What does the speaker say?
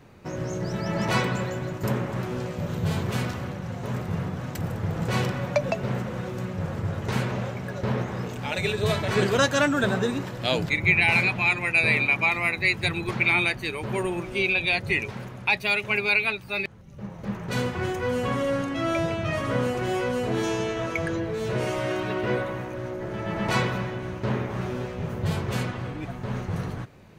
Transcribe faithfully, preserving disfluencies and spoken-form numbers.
Cricket ఆడంగా పాల్పడ్డది ఇలా పాల్పడితే ఇద్దరు ముగ్గురు పిల్లలు వచ్చారు ఒక్కడు ఉరికి ఇళ్ళకి వచ్చాడు ఆ చివరికి పడి వరకు కలుస్తుంది.